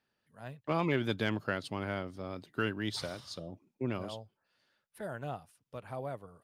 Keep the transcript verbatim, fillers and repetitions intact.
right? Well, maybe the Democrats want to have uh, the Great Reset, so who knows? Well, fair enough. But however,